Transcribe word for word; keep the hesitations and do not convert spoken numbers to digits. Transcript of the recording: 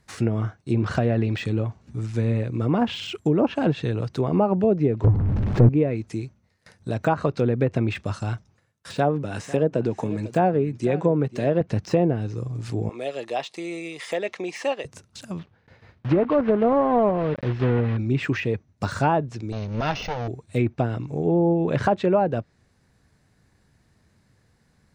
אופנוע עם חיילים שלו, וממש הוא לא שאל שאלות, הוא אמר בוא דייגו, תגיע איתי, לקח אותו לבית המשפחה. עכשיו בסרט הדוקומנטרי דייגו מתאר את הצנה הזו, והוא אומר הרגשתי חלק מסרט. עכשיו דייגו זה לא איזה מישהו שפחד ממשהו אי פעם, הוא אחד שלא ידע